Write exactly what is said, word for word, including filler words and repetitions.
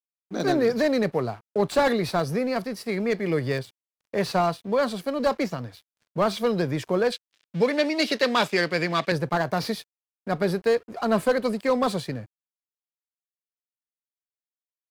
Ναι, δεν, ναι, ναι. δεν είναι πολλά. Ο Τσάρλι σας δίνει αυτή τη στιγμή επιλογές. Εσάς μπορεί να σας φαίνονται απίθανες. Μπορεί να σας φαίνονται δύσκολες. Μπορεί να μην έχετε μάθει, ρε παιδί μου, να παίζετε παρατάσεις. Να παίζετε, αναφέρετε το δικαίωμά σας είναι.